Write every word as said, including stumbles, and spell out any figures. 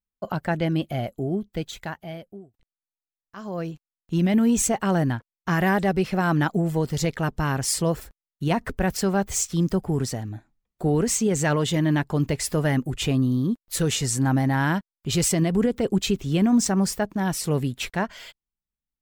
akademy E U tečka E U. Ahoj, jmenuji se Alena a ráda bych vám na úvod řekla pár slov, jak pracovat s tímto kurzem. Kurz je založen na kontextovém učení, což znamená, že se nebudete učit jenom samostatná slovíčka,